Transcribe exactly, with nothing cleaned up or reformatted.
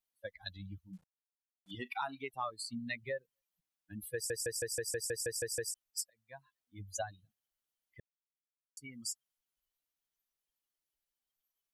ፈቃድ ይሁን። ይህ ቃል ጌታው ሲነገር መንፈስ ጸጋ ይብዛል።